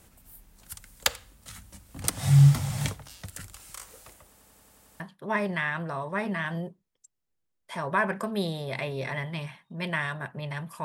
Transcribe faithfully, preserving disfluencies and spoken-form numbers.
ว่ายน้ำเหรอว่ายน้ำแถวบ้านมันก็มีไอ้อันนั้นไงแม่น้ำอะมีน้ำคลอง